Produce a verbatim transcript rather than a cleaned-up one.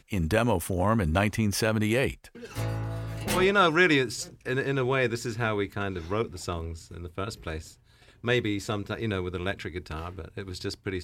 in demo form in nineteen seventy-eight. Well, you know, really, it's in, in a way, this is how we kind of wrote the songs in the first place. Maybe sometimes, you know, with an electric guitar, but it was just pretty